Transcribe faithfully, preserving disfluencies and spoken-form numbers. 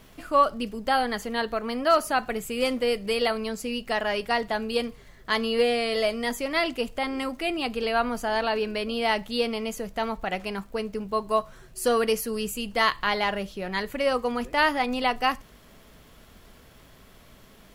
Diputado nacional por Mendoza, presidente de la Unión Cívica Radical también a nivel nacional, que está en Neuquén y a quien le vamos a dar la bienvenida aquí en En Eso Estamos para que nos cuente un poco sobre su visita a la región. Alfredo, ¿cómo estás? Daniela Castro.